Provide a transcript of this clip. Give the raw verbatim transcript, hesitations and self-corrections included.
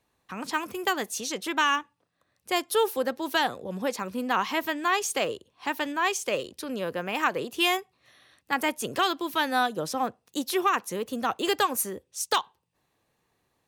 常常听到的祈使句吧。在祝福的部分，我们会常听到 Have a nice day, Have a nice day， 祝你有个美好的一天。那在警告的部分呢，有时候一句话只会听到一个动词 Stop。